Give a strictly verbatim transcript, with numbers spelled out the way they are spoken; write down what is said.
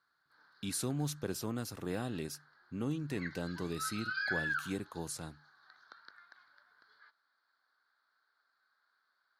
Y somos personas reales, no intentando decir cualquier cosa.